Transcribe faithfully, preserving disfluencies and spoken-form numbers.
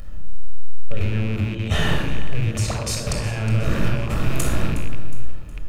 like, you know, would be a good skill set to have.